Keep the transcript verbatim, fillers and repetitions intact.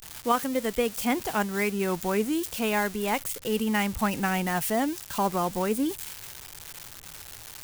Welcome to the Big Tent on Radio Boise, K R B X eighty-nine point nine F M, Caldwell, Boise.